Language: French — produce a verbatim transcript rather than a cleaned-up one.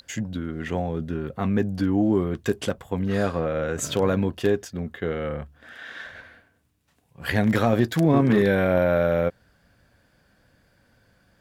chute de genre de un mètre de haut, euh, tête la première euh, sur la moquette, donc euh, rien de grave et tout, hein, mais... Euh,